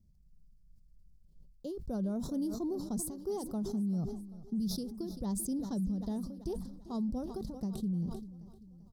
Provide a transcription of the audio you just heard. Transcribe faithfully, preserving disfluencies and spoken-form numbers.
এই প্ৰদৰ্শনীসমূহ সঁচাকৈ আকৰ্ষণীয়, বিশেষকৈ প্ৰাচীন সভ্যতাৰ সৈতে সম্পৰ্ক থকাখিনি।